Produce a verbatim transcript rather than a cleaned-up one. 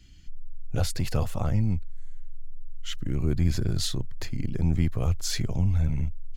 Lass dich darauf ein. Spüre diese subtilen Vibrationen